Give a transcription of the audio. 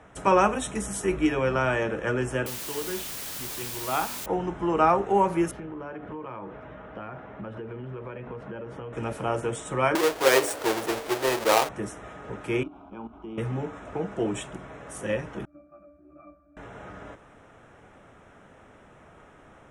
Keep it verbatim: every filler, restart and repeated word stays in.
As palavras que se seguiram, ela era, elas eram todas no singular ou no plural, ou havia singular e plural, tá? Mas devemos levar em consideração que na frase Australian High Schools and Kindergartens, ok? É um termo composto, certo?